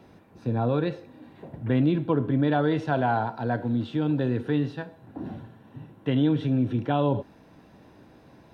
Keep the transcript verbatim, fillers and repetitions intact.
senadores, venir por primera vez a la, a la Comisión de Defensa tenía un significado